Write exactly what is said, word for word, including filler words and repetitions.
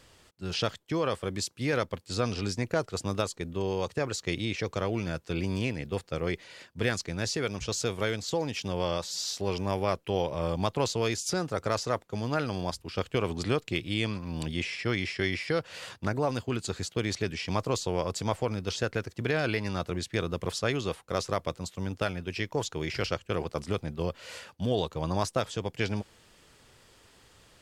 шахтеров, Робеспьера, партизан Железняка от Краснодарской до Октябрьской и еще караульной от Линейной до второй Брянской. На Северном шоссе в районе Солнечного сложновато. Матросова из центра, Красраб к Коммунальному мосту, Шахтеров к Взлетке и еще, еще, еще. На главных улицах истории следующие. Матросова от Семафорной до шестьдесят лет октября, Ленина от Робеспьера до профсоюзов, Красраб от Инструментальной до Чайковского, еще Шахтеров вот от Взлетной до Молокова. На мостах все по-прежнему...